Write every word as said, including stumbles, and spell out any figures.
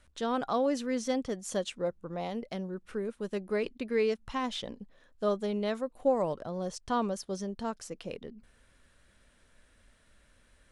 John always resented such reprimand and reproof with a great degree of passion, though they never quarreled unless Thomas was intoxicated.